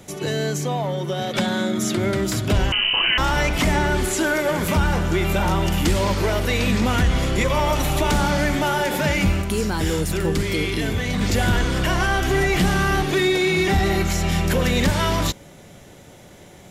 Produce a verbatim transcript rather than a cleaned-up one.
There's all that answers back. I can't survive without your breath in mine. You're the fire in my veins. Geh mal los, the rhythm in time. Every happy aches calling out.